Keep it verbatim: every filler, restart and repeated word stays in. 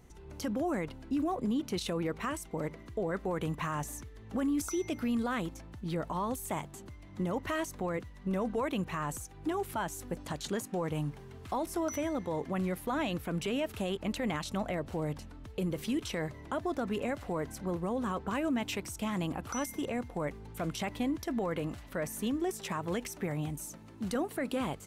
To board, you won't need to show your passport or boarding pass. When you see the green light, you're all set. No passport, no boarding pass, no fuss with touchless boarding. Also available when you're flying from J F K International Airport. In the future, Abu Dhabi airports will roll out biometric scanning across the airport from check-in to boarding for a seamless travel experience. Don't forget,